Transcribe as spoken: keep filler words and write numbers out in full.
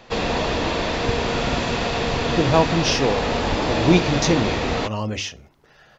You can help ensure that we continue on our mission.